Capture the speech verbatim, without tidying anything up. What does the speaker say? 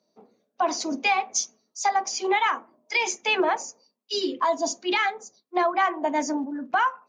Per sorteig, seleccionarà tres temes i els aspirants n'hauran de desenvolupar